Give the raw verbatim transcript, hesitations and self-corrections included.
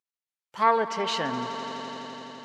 Politician.